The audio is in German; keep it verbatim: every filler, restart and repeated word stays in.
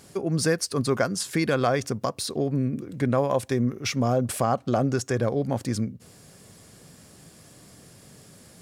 umsetzt und so ganz federleicht, so Babs oben genau auf dem schmalen Pfad landest, der da oben auf diesem